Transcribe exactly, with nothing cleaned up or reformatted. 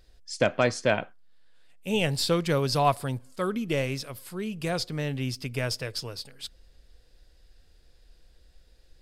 step by step. And Sojo is offering thirty days of free guest amenities to Guest X listeners.